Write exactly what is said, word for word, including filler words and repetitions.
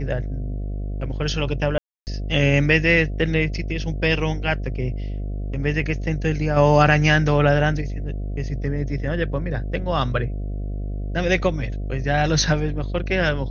A lo mejor eso es lo que te habla. Eh, en vez de tener, si tienes un perro o un gato que en vez de que estén todo el día o arañando o ladrando, diciendo que si te vienen y te dicen, oye, pues mira, tengo hambre, dame de comer, pues ya lo sabes mejor que a lo mejor